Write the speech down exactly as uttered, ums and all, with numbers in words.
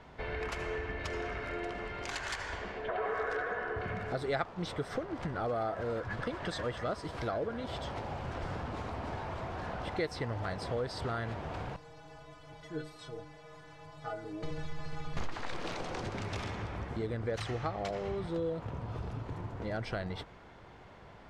Also ihr habt mich gefunden, aber äh, bringt es euch was? Ich glaube nicht. Ich gehe jetzt hier nochmal ins Häuslein. Die Tür ist zu. Hallo? Irgendwer zu Hause? Nee, anscheinend nicht.